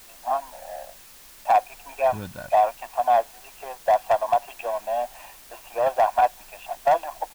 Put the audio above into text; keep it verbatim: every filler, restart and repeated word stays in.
من تبریک میگم در کسان عزیزی که در سلامت جامعه بسیار زحمت میکشن. بله خب